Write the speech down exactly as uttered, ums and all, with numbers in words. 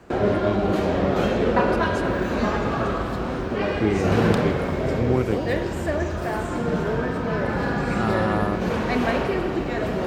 Muy rico.